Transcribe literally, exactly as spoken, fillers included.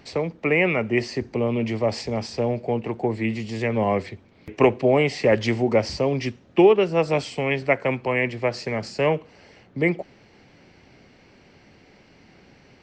plena desse plano de vacinação contra o covid dezenove. Propõe-se a divulgação de todas as ações da campanha de vacinação, bem como